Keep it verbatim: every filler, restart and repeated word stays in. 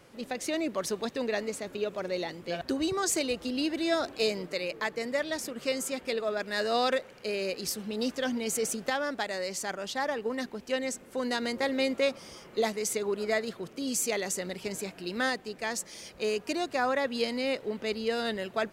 Satisfacción y por supuesto un gran desafío por delante. Tuvimos el equilibrio entre atender las urgencias que el gobernador eh, y sus ministros necesitaban para desarrollar algunas cuestiones, fundamentalmente las de seguridad y justicia, las emergencias climáticas. Eh, creo que ahora viene un periodo en el cual